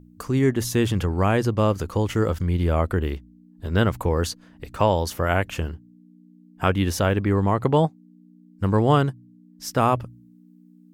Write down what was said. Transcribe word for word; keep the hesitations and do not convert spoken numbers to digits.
clear decision to rise above the culture of mediocrity. And then, of course, it calls for action. How do you decide to be remarkable? Number one, stop